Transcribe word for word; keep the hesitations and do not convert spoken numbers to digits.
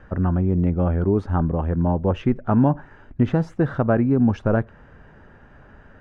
برنامه نگاه روز همراه ما باشید. اما نشست خبری مشترک